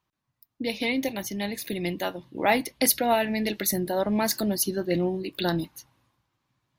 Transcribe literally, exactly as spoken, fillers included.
Viajero internacional experimentado, Wright es probablemente el presentador más conocido de Lonely Planet.